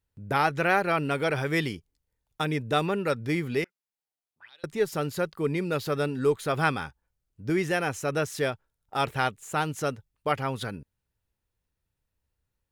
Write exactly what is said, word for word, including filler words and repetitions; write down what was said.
दादरा र नगर हवेली अनि दमन र दीवले भारतीय संसदको निम्न सदन लोकसभामा दुईजना सदस्य अर्थात् सांसद पठाउँछन्।